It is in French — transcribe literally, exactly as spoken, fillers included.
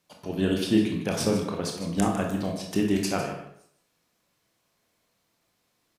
pour vérifier qu'une personne correspond bien à l'identité déclarée.